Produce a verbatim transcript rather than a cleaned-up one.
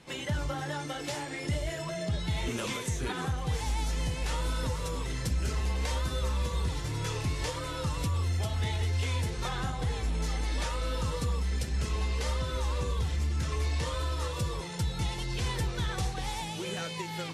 Number two. We have different